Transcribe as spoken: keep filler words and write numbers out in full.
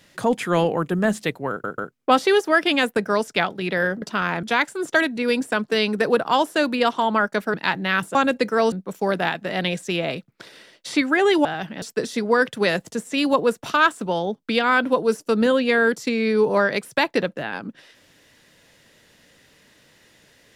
cultural or domestic work. While she was working as the Girl Scout leader at the time, Jackson started doing something that would also be a hallmark of her at NASA. Wanted the girls before that, the N A C A. She really was that she worked with to see what was possible beyond what was familiar to or expected of them.